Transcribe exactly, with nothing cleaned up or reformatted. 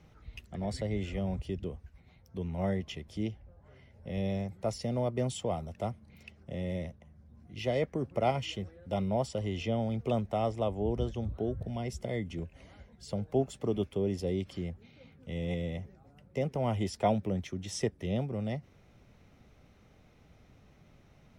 A nossa região aqui do, do norte aqui é, tá sendo abençoada, tá? É, já é por praxe da nossa região implantar as lavouras um pouco mais tardio. São poucos produtores aí que é, tentam arriscar um plantio de setembro, né?